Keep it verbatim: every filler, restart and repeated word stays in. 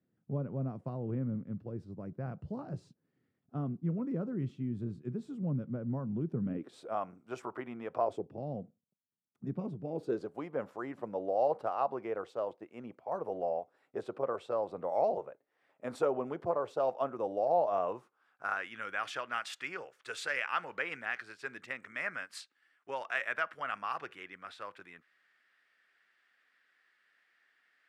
Why, why not follow him in, in places like that? Plus, um, you know, one of the other issues is, this is one that Martin Luther makes, um, just repeating the Apostle Paul. The Apostle Paul says, if we've been freed from the law, to obligate ourselves to any part of the law is to put ourselves under all of it. And so when we put ourselves under the law of, uh, you know, thou shalt not steal, to say I'm obeying that because it's in the Ten Commandments, well, at that point I'm obligating myself to the